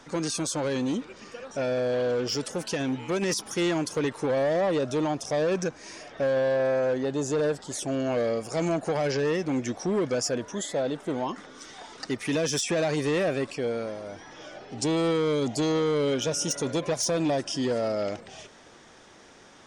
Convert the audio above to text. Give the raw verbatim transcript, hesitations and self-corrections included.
Les conditions sont réunies. Euh, je trouve qu'il y a un bon esprit entre les coureurs, il y a de l'entraide, euh, il y a des élèves qui sont euh, vraiment encouragés, donc du coup bah, ça les pousse à aller plus loin. Et puis là je suis à l'arrivée avec euh, deux, deux, j'assiste deux personnes là qui... Euh,